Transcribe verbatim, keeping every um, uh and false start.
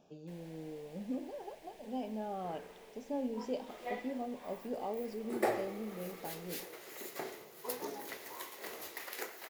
!aiyo! right not just now you said a few hou~ a few hours only standing very tired